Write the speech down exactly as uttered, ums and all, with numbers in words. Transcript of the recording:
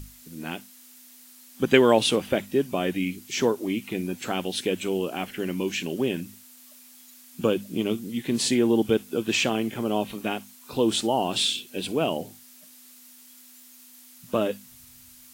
than that. But they were also affected by the short week and the travel schedule after an emotional win. But, you know, you can see a little bit of the shine coming off of that close loss as well. But